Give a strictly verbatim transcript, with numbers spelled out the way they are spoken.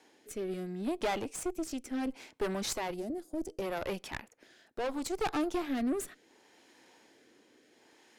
اتریومی گلکسی دیجیتال به مشتریان خود ارائه کرد. با وجود آنکه هنوز